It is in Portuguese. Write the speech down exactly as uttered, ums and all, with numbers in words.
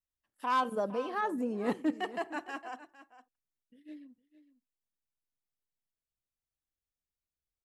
Rasa, bem Rasa, bem rasinha. rasinha.